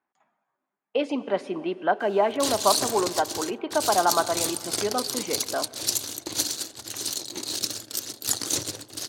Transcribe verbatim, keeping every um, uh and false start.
És imprescindible que hi haja una forta voluntat política per a la materialització del projecte.